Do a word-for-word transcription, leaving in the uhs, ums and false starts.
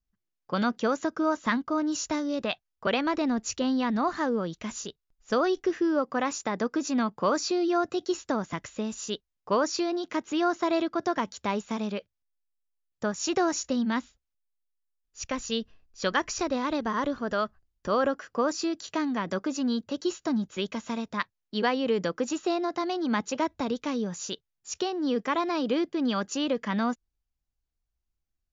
この教則を参考にした上で、これまでの知見やノウハウを生かし、創意工夫を凝らした独自の講習用テキストを作成し、講習に活用されることが期待される。と指導しています。しかし、初学者であればあるほど、登録講習機関が独自にテキストに追加された、いわゆる独自性のために間違った理解をし、試験に受からないループに陥る可能性